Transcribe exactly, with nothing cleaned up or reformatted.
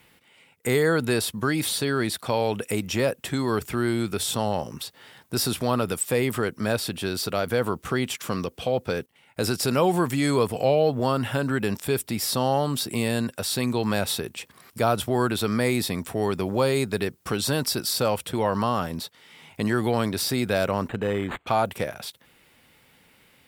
air this brief series called A Jet Tour Through the Psalms. This is one of the favorite messages that I've ever preached from the pulpit, as it's an overview of all one hundred fifty Psalms in a single message. God's Word is amazing for the way that it presents itself to our minds, and you're going to see that on today's podcast.